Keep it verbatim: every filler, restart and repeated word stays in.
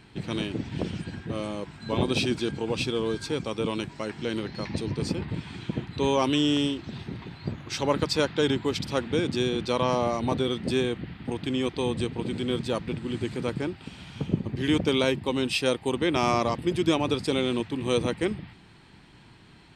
এখানে বাংলাদেশি যে প্রবাসীরা রয়েছে তাদের অনেক পাইপলাইনের কাজ চলতেছে। তো আমি সবার কাছে একটাই রিকোয়েস্ট থাকবে যে যারা আমাদের যে প্রতিনিয়ত যে প্রতিদিনের যে আপডেটগুলি দেখে থাকেন, ভিডিওতে লাইক কমেন্ট শেয়ার করবেন। আর আপনি যদি আমাদের চ্যানেলে নতুন হয়ে থাকেন